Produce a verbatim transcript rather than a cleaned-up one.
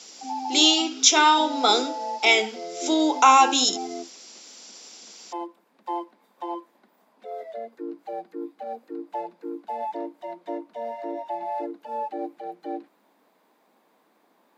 Lee Chiao Meng and Fu Abi.